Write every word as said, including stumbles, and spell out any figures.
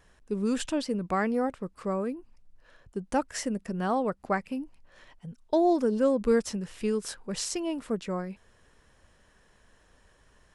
The roosters in the barnyard were crowing, the ducks in the canal were quacking, and all the little birds in the fields were singing for joy.